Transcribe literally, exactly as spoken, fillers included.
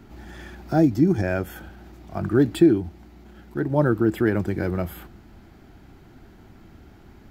I do have, on grid two, grid one or grid three, I don't think I have enough